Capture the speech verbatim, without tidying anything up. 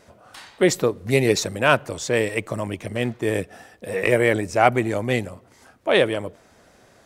Questo viene esaminato se economicamente è realizzabile o meno. Poi abbiamo